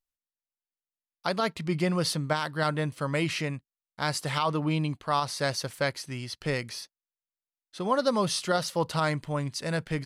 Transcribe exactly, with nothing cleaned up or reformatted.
I'd like to begin with some background information as to how the weaning process affects these pigs. So one of the most stressful time points in a pig's